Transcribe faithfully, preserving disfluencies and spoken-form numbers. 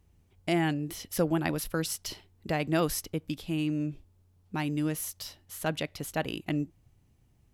And so when I was first diagnosed, it became my newest subject to study. And